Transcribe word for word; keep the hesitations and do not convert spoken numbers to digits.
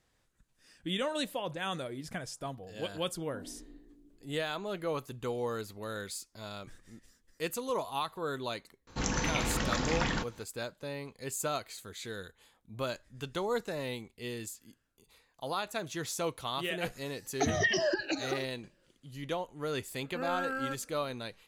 You don't really fall down, though. You just kind of stumble. Yeah. What, what's worse? Yeah, I'm going to go with the door is worse. Um, it's a little awkward, like, kind of stumble with the step thing. It sucks for sure. But the door thing is, a lot of times you're so confident yeah. in it, too. And you don't really think about it. You just go and, like,